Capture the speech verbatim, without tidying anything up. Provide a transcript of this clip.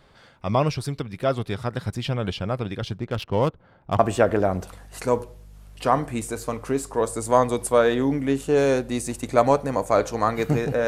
אמרנו שעושים את הבדיקה הזאת אחת לחצי שנה לשנה, את הבדיקה של תיק ההשקעות. Habe ich ja gelernt. Ich glaube, Jump hieß das von Criss Cross. Das waren so zwei Jugendliche, die sich die Klamotten immer falsch rum angetreten